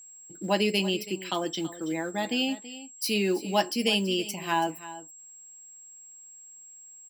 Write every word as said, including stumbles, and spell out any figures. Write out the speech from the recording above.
what do they need to be college and career ready to what do they need to have